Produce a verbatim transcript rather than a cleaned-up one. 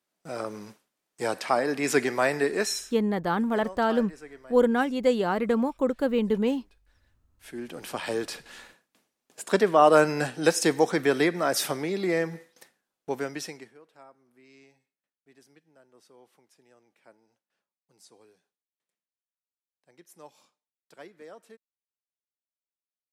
என்னதான் வளர்த்தாலும் ஒரு நாள் இதை யாரிடமோ கொடுக்க வேண்டுமே. Das dritte war dann letzte Woche, wir leben als Familie, wo wir ein bisschen gehört haben, wie, wie das miteinander so funktionieren kann und soll. Dann gibt es noch drei Werte.